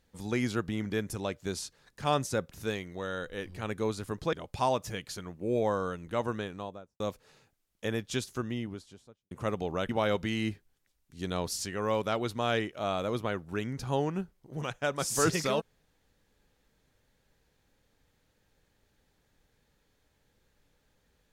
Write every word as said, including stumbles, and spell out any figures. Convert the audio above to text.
laser beamed into like this concept thing where it kind of goes different places, you know, politics and war and government and all that stuff. And it just, for me, was just such an incredible record. B Y O B, you know, Cigaro. That was my uh, that was my ringtone when I had my first Cigaro? cell.